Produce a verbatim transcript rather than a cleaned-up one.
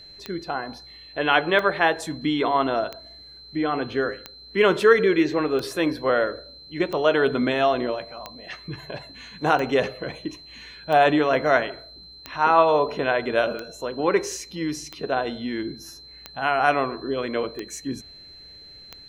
two times, and I've never had to be on a be on a jury. But, you know, jury duty is one of those things where you get the letter in the mail and you're like, oh man, not again, right? Uh, and you're like, all right, how can I get out of this? Like, what excuse could I use? I don't really know what the excuse is.